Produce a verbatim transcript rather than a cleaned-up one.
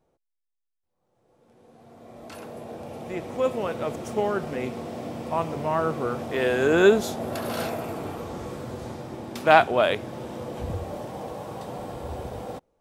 The equivalent of toward me on the Marver is that way.